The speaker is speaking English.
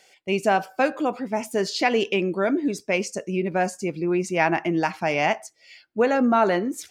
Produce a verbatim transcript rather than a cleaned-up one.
These are folklore professors Shelley Ingram, who's based at the University of Louisiana in Lafayette, Willow Mullins